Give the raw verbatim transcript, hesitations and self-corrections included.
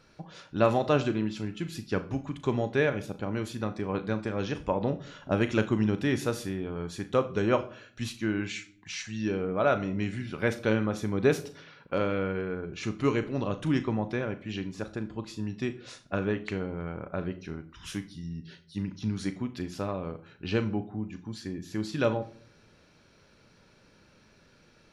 L'avantage de l'émission YouTube, c'est qu'il y a beaucoup de commentaires et ça permet aussi d'interagir pardon, avec la communauté et ça c'est euh, top d'ailleurs puisque je, je suis, euh, voilà, mes, mes vues restent quand même assez modestes. Euh, je peux répondre à tous les commentaires et puis j'ai une certaine proximité avec, euh, avec euh, tous ceux qui, qui, qui nous écoutent et ça euh, j'aime beaucoup, du coup c'est aussi l'avantage.